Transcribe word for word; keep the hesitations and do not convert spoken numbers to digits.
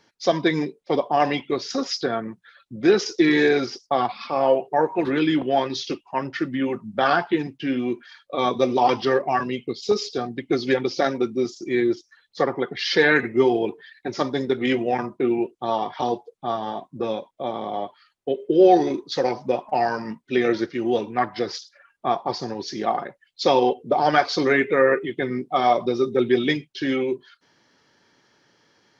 something for the ARM ecosystem, this is uh, how Oracle really wants to contribute back into uh, the larger ARM ecosystem, because we understand that this is sort of like a shared goal and something that we want to uh, help uh, the uh, all sort of the ARM players, if you will, not just uh, us on O C I. So the ARM Accelerator, you can uh, there's a, there'll be a link to